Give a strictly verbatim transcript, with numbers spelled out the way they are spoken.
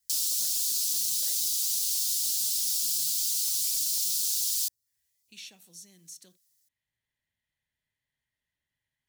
Breakfast is ready. I have the healthy bellow of a short-order cook. He shuffles in, still